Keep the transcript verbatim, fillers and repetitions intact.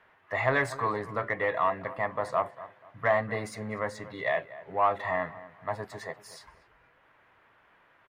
The Heller School is located on the campus of Brandeis University at Waltham, Massachusetts.